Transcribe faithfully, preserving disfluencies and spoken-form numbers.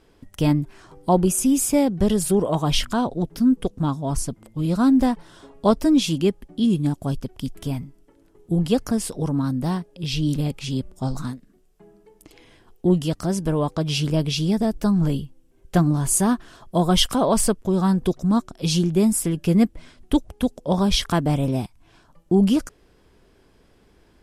Абыйсы ise bir зур агачка утын тукмагы асып куйган да, атын жигип үйүнө кайтып кеткен. Уги кыз урманда жийлек жийип калган. Уги кыз bir вакыт җиләк җыя да тыңлый. Тыңласа, агачка асып куйган тукмак җилдән селкенеп тук-тук агачка бәрелә. Уги